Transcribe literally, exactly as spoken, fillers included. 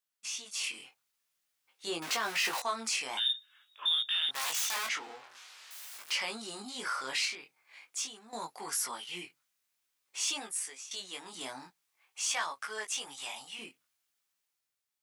西曲，引仗是荒犬，来虾竹。沉吟亦何事？寂寞故所欲。幸此夕盈盈，笑歌尽言喻。